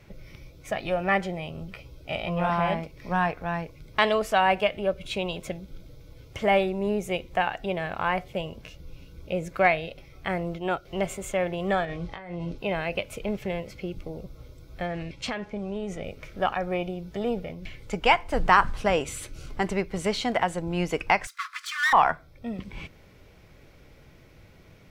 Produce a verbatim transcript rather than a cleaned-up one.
It's like you're imagining it in your right, head. Right, right. And also I get the opportunity to play music that, you know, I think is great and not necessarily known. And, you know, I get to influence people, um, champion music that I really believe in. To get to that place and to be positioned as a music expert, which you are, mm.